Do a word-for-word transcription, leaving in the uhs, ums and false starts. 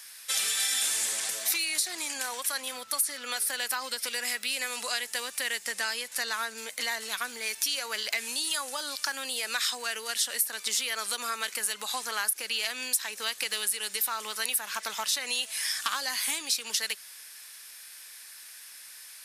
في شأن وطني متصل، مثلت عودة الإرهابيين من بؤر التوتر التداعيات العملياتية والأمنية والقانونية محور ورشة استراتيجية نظمها مركز البحوث العسكرية أمس، حيث أكد وزير الدفاع الوطني فرحات الحرشاني على هامش مشاركة